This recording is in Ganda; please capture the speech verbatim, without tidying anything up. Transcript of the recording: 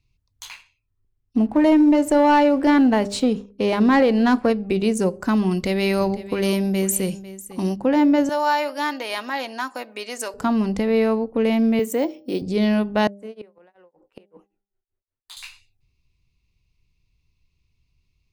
Mukulembeze wa Uganda ki eyamala ennaku ebbiri zokka mu ntebe y'obukulembeze? Omukulembeze wa Uganda eyamala ennaku ebbiri zokka mu ntebe y'obukulembeze ye General Bazilly Bulalo Okello.